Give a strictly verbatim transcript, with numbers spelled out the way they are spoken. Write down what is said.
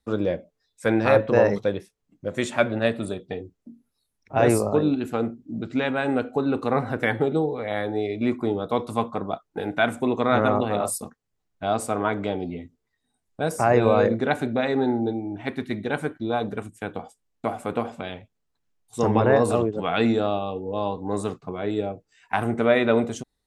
اللعب، فالنهايه بتبقى هتلاقي. مختلفه. مفيش حد نهايته زي التاني. بس ايوه ايوه. كل فبتلاقي بقى انك كل قرار هتعمله يعني ليه قيمه، هتقعد تفكر بقى لان انت عارف كل قرار اه هتاخده اه. هيأثر، هيأثر معاك جامد يعني. بس ايوه آه، ايوه. الجرافيك بقى ايه، من من حته الجرافيك، لا الجرافيك فيها تحفه تحفه تحفه يعني. خصوصا بقى ثمرات المناظر قوي ده. الطبيعيه، واو المناظر الطبيعيه. عارف انت بقى ايه، لو انت